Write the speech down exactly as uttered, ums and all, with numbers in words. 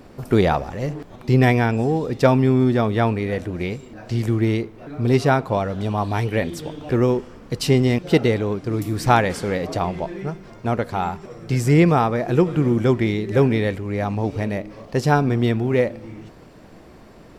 တွေ့ရပါတယ်ဒီနိုင်ငံကိုအကြောင်းမျိုးမျိုးကြောင့်ရောက်နေတဲ့လူတွေဒီလူတွေမလေးရှားခေါ်တော့မြန်မာ migrants ပေါ့သူတို့အချင်းချင်းဖြစ်တယ်လို့သူတို့ယူဆတယ်ဆိုတဲ့အကြောင်းပေါ့နော်နောက်တစ်ခါဒီဈေးမှာပဲအလုပ်တူတူလုပ်တွေလုပ်နေတဲ့လူတွေကမဟုတ်ဘဲနဲ့တခြားမမြင်ဘူးတဲ့